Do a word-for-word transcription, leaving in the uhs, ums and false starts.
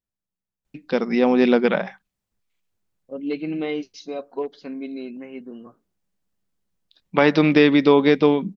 कर दिया मुझे लग रहा है। और लेकिन मैं इसमें आपको ऑप्शन भी नहीं नहीं दूंगा। भाई तुम दे भी दोगे तो